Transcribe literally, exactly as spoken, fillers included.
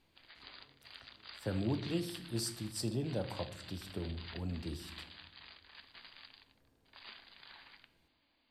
Vermutlich ist die Zylinderkopfdichtung undicht.